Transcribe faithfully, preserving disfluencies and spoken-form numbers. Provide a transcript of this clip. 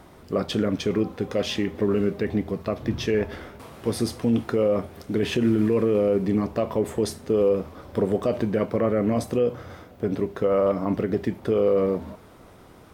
la ce le-am cerut ca și probleme tehnico-tactice. Pot să spun că greșelile lor din atac au fost provocate de apărarea noastră, pentru că am pregătit